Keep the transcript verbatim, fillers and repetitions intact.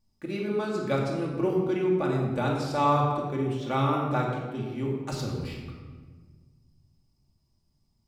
کرٛیٖمہِ منٛز گژھنہٕ برٛونٛہہ کٔرِو پنٕنۍ دنٛد صاف تہٕ کٔرِو سرٛان تاکہ تُہۍ یِیِو اصل مُشُک۔